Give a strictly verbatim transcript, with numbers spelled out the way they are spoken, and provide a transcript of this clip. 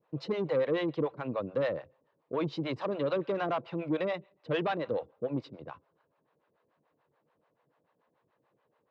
칠 대를 기록한 건데 오이시디 서른여덟 개 나라 평균의 절반에도 못 미칩니다.